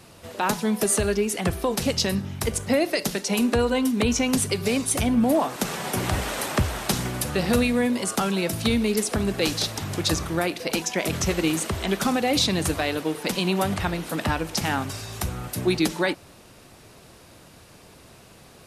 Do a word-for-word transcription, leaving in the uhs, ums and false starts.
Bathroom facilities and a full kitchen, it's perfect for team building, meetings, events and more. The Hui Room is only a few metres from the beach, which is great for extra activities, and accommodation is available for anyone coming from out of town. We do great